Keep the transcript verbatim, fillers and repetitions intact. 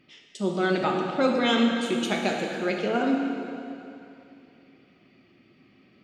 to learn about the program, to check out the curriculum.